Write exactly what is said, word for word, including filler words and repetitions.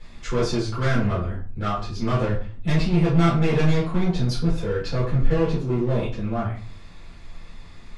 'Twas his grandmother, not his mother, and he had not made any acquaintance with her till comparatively late in life.